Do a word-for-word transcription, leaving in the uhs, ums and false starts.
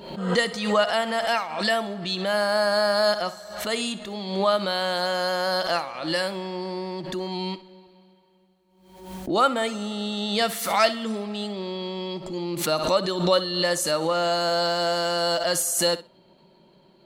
وأنا أعلم بما أخفيتم وما أعلنتم ومن يفعله منكم فقد ضل سواء السبيل